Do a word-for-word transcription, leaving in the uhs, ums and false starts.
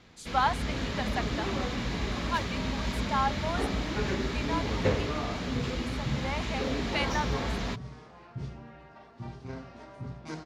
ਵਿਸ਼ਵਾਸ ਨਹੀਂ ਕਰ ਸਕਦਾ ਤੁਹਾਡੇ ਕੋਲ ਸਟਾਰ ਵਾਰਸ ਬਿਨਾਂ ਤੋਂ ਇੱਕ ਸੰਗ੍ਰਹਿ ਹੈ ਪਹਿਲਾ ਦੋਸਤ।